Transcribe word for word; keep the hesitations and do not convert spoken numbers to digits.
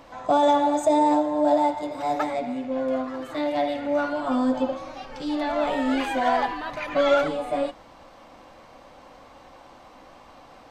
Qala Musa walakin hadha habibu wa Musa kalimu wa mu'atib qila wa Isa qala Isa